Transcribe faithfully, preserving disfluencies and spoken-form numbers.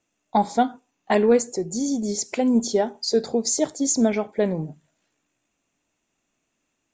Enfin, à l'ouest d'Isidis Planitia se trouve Syrtis Major Planum.